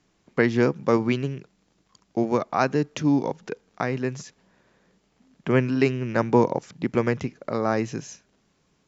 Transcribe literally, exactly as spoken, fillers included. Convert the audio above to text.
pressure by winning over other two of the island's dwindling number of diplomatic allies